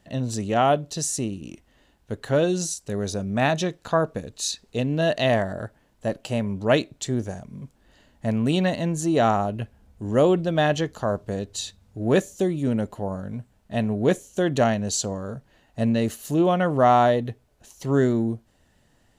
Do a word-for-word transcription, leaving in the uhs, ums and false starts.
and Ziyad to see, because there was a magic carpet in the air that came right to them. And Lena and Ziyad rode the magic carpet with their unicorn and with their dinosaur, and they flew on a ride through